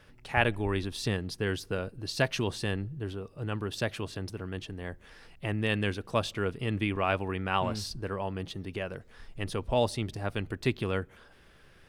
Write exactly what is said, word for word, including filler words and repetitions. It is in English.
categories of sins. There's the the sexual sin. There's a, a number of sexual sins that are mentioned there. And then there's a cluster of envy, rivalry, malice mm. that are all mentioned together. And so Paul seems to have in particular